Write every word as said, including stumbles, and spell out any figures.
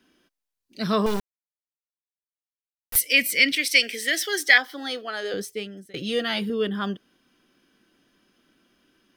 Oh. It's, it's interesting because this was definitely one of those things that you and I, who and hum